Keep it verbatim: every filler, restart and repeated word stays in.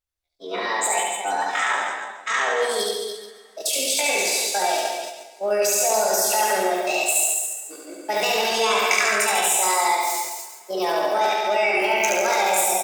You know, I was like, well, how, how are we a true church, but we're still struggling with this? But then when you have the context of, you know, what where America was